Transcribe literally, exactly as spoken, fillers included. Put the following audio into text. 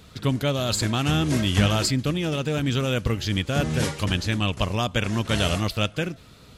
Com cada setmana, i a la sintonia de la teva emissora de proximitat, comencem el Parlar per no callar, la nostra ter